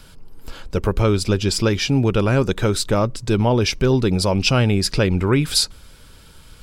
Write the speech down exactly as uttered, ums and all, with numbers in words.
The proposed legislation would allow the Coast Guard to demolish buildings on Chinese-claimed reefs,